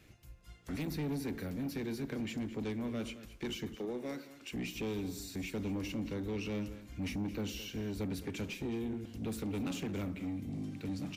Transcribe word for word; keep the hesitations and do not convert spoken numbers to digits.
Więcej ryzyka. Więcej ryzyka musimy podejmować w pierwszych połowach, oczywiście z świadomością tego, że musimy też zabezpieczać dostęp do naszej bramki. To nie znaczy,